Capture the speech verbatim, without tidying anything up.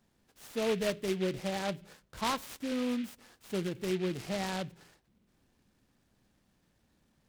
so that they would have costumes, so that they would have